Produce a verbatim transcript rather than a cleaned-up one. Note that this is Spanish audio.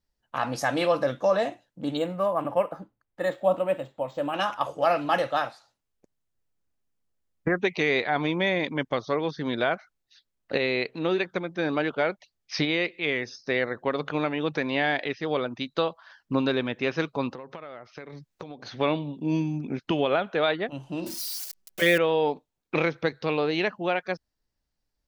a mis amigos del cole viniendo a lo mejor tres, cuatro veces por semana a jugar al Mario Kart. Fíjate que a mí me, me pasó algo similar, eh, no directamente en el Mario Kart. Sí, este, recuerdo que un amigo tenía ese volantito donde le metías el control para hacer como que si fuera un, un- tu volante, vaya. Ujú. Pero respecto a lo de ir a jugar a casa